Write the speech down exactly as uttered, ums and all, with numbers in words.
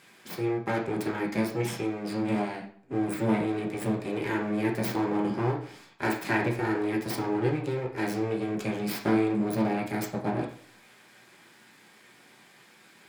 simpatici مرکز شینزو موضوع این اپیزود یعنی امنیت سامانه ها. از تعریف امنیت سامانه میگیم، از این میگیم که ریسک‌های این حوزه برای کسب و کار